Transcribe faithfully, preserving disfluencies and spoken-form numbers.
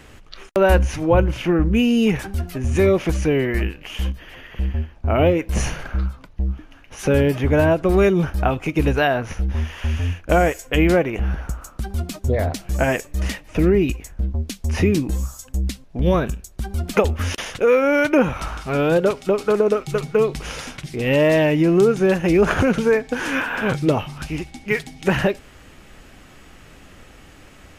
So that's one for me, zero for Surge. Alright. Surge, you're gonna have to win. I'm kicking his ass. Alright, are you ready? Yeah. Alright. Three, two, one, go. Uh, no. Uh, no, no, no, no, no, no, no. Yeah, you lose it. You lose it. No. Get back.